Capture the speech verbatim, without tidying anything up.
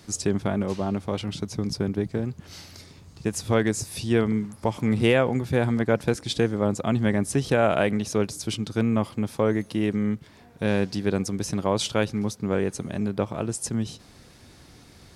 System für eine urbane Forschungsstation zu entwickeln. Die letzte Folge ist vier Wochen her ungefähr, haben wir gerade festgestellt. Wir waren uns auch nicht mehr ganz sicher. Eigentlich sollte es zwischendrin noch eine Folge geben, äh, die wir dann so ein bisschen rausstreichen mussten, weil jetzt am Ende doch alles ziemlich